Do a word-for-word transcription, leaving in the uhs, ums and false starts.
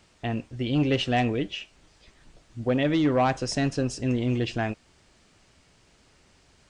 and the English language, whenever you write a sentence in the English language,